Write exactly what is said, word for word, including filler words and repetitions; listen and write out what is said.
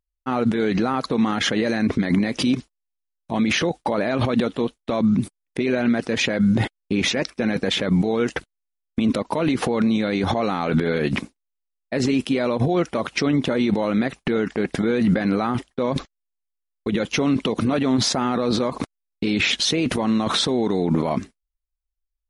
völgy látomása jelent meg neki, ami sokkal elhagyatottabb, félelmetesebb és rettenetesebb volt, mint a kaliforniai halálvölgy. Ezékiel a holtak csontjaival megtöltött völgyben látta, hogy a csontok nagyon szárazak és szét vannak szóródva.